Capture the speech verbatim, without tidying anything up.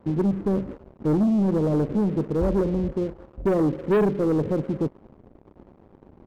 un grito, el himno de la legión que probablemente sea el cuerpo del ejército